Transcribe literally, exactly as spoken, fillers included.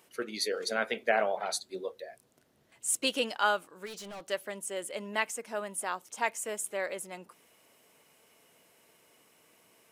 for these areas. And I think that all has to be looked at. Speaking of regional differences, in Mexico and South Texas, there is an